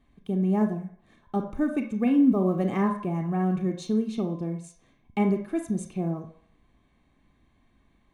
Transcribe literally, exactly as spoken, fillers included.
in the other, a perfect rainbow of an Afghan round her chilly shoulders, and A Christmas Carol